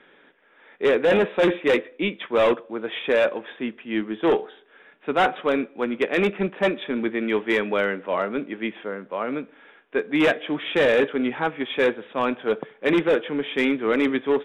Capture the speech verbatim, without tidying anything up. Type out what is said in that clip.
It then associates each weld with a share of C P U resource. So that's when, when you get any contention within your VMware environment, your vSphere environment, that the actual shares, when you have your shares assigned to any virtual machines or any resource